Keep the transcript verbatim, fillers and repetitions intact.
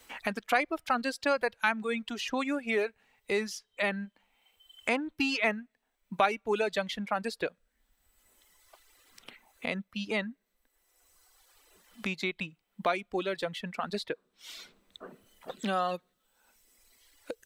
And the type of transistor that I'm going to show you here is an N P N bipolar junction transistor. N P N B J T, bipolar junction transistor. Uh,